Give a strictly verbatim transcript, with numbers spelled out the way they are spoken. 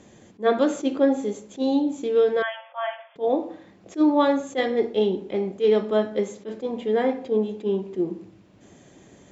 Number sequence is T zero nine five four two one seven eight and date of birth is fifteen July twenty twenty-two.